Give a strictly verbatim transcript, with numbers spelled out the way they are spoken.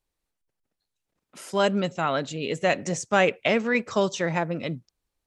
flood mythology is that despite every culture having a